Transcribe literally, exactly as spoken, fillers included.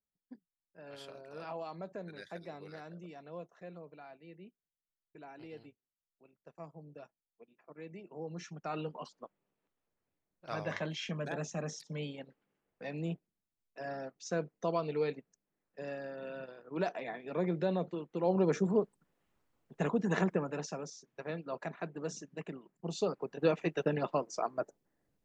ما شاء آه لا، الله. هو عامة ربنا الحاج يخليه عن- لك يا عندي رب. يعني، هو تخيل هو بالعقلية دي، بالعقلية م-م. دي والتفهم ده والحرية دي، هو مش متعلم أصلا، ما اه. دخلش لا. مدرسة رسميا، فاهمني؟ آه بسبب طبعا الوالد. آه ولا يعني الراجل ده أنا طول طول عمري بشوفه، أنت لو كنت دخلت مدرسة بس، أنت فاهم، لو كان حد بس اداك الفرصة كنت هتبقى في حتة تانية خالص عامة.